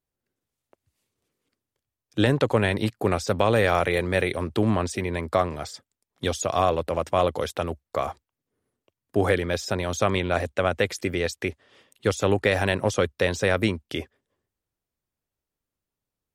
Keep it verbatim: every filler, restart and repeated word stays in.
Lentokoneen ikkunassa Balearien meri on tummansininen kangas, jossa aallot ovat valkoista nukkaa. Puhelimessani on Samin lähettävä tekstiviesti, jossa lukee hänen osoitteensa ja vinkki.